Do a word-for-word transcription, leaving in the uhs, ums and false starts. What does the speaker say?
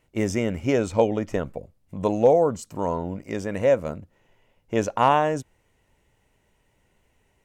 is in His holy temple. The Lord's throne is in heaven. His eyes